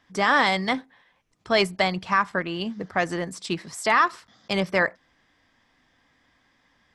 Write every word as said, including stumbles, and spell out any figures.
Dunn plays Ben Cafferty, the president's chief of staff. And if there